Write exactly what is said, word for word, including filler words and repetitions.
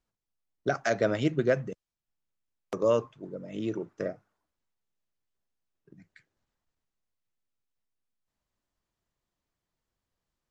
لا جماهير بجد، درجات وجماهير وبتاع.